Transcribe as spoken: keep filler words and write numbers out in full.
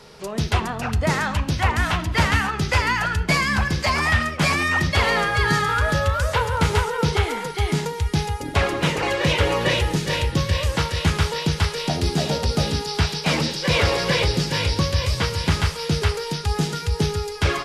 Going down, down, down, down, down, down, down, down,